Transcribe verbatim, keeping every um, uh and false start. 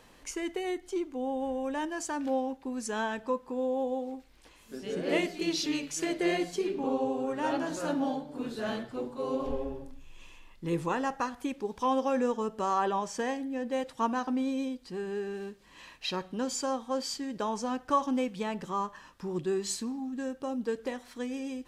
C'était Thibault, l'ânesse à mon cousin Coco. C'était Tichic, c'était Thibault, l'ânesse à mon cousin Coco. Les voilà partis pour prendre le repas à l'enseigne des trois marmites. Chaque noceur reçut dans un cornet bien gras pour deux sous de pommes de terre frites.